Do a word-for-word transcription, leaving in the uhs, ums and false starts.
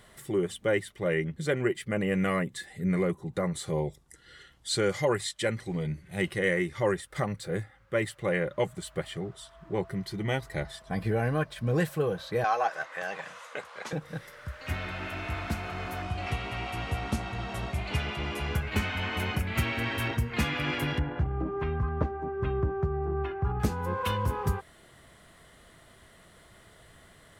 Fluous bass playing has enriched many a night in the local dance hall. Sir Horace Gentleman, aka Horace Panther, bass player of the Specials, welcome to the Mouthcast. Thank you very much. Mellifluous, yeah, I like that. Yeah, okay.